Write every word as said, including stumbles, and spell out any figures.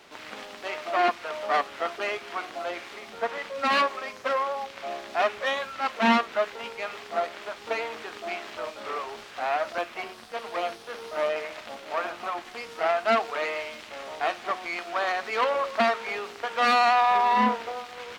They start themselves and make with safety, but it normally do. And then upon the deacon strikes, the strangest beast soon grew. And the deacon went astray, for his Snoopy ran away, and took him where the old time used to go.